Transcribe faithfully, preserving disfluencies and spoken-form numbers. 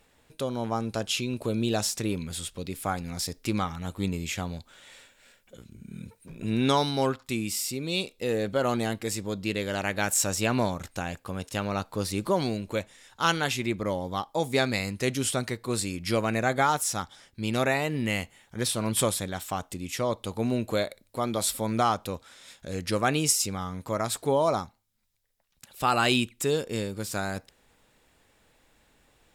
novantacinquemila stream su Spotify in una settimana, quindi diciamo non moltissimi, eh, però neanche si può dire che la ragazza sia morta, ecco, mettiamola così. Comunque Anna ci riprova, ovviamente è giusto anche così, giovane ragazza, minorenne, adesso non so se le ha fatti diciotto, comunque quando ha sfondato eh, giovanissima, ancora a scuola, fa la hit, eh, questa è